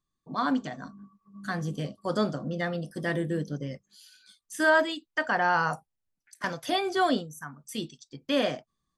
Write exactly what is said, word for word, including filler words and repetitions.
まあ、みたいな感じで、こう、どんどん南に下るルートで、ツアーで行ったから、あの、添乗員さんもついてきてて、